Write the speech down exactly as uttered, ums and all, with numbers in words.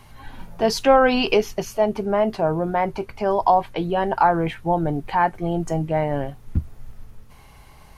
The story is a sentimental, romantic tale of a young Irish woman, Kathleen Dungannon.